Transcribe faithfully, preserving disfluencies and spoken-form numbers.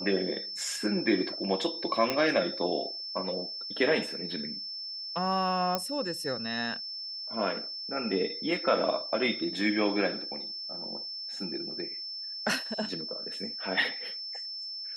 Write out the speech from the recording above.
で、住んでるとこもちょっと考えないと、あの、いけないんですよね、ジムに。ああ、そうですよね。はい。なんで、家から歩いてじゅうびょうぐらいのところに、あの、住んでるので、ジムからですね。はい。